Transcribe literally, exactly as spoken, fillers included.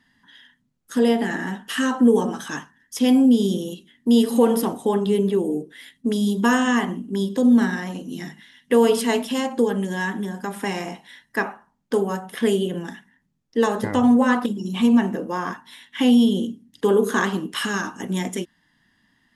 เขาเรียกนะภาพรวมอะค่ะเช่นมีมีคนสองคนยืนอยู่มีบ้านมีต้นไม้อย่างเงี้ยโดยใช้แค่ตัวเนื้อเนื้อกาแฟกับตัวครีมอะเราจะต้องวาดอย่างนี้ให้มันแบบว่าให้ตัวลูกค้าเห็นภาพอันเนี้ยจะ